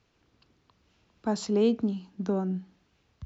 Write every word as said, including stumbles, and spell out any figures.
последний дон